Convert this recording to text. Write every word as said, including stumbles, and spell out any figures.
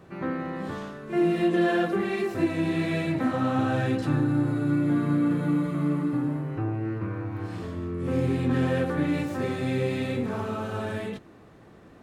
In everything I do, in everything I do.